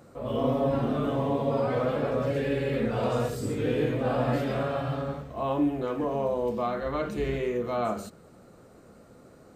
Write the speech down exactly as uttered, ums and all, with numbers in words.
Om Namo Bhagavate Vas.